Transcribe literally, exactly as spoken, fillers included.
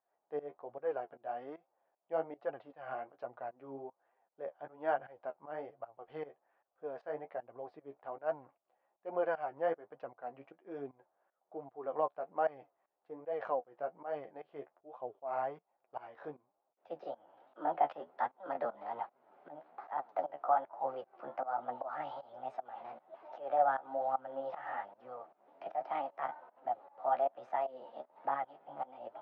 แต่ก็บ่ได้หลายปานใดย้อนมีเจ้าหน้าที่ทหารประจำการอยู่และอนุญาตให้ตัดไม้บางประเภทเพื่อใช้ในการดำรงชีวิตเท่านั้นแต่เมื่อทหารย้ายไปประจำการอยู่จุดอื่นกลุ่มผู้ลักลอบตัดไม้จึงได้เข้าไปตัดไม้ในเขตภูเขาควายหลายขึ้นที่จริงมันก็ถูกตัดมาดนแล้วล่ะมันตัดตั้งแต่ก่อนโควิดพุ่นแต่ว่ามันบ่ให้แฮงในสมัยนั้นคือได้ว่ามัวมันมีทหารอยู่แต่เจ้าชายตัดแบบพอได้ไปใช้เฮ็ดบ้านเฮ็ดงานให้